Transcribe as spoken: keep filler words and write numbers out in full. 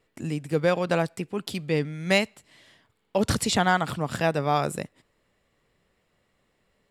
להתגבר עוד על הטיפול, כי באמת עוד חצי שנה אנחנו אחרי הדבר הזה.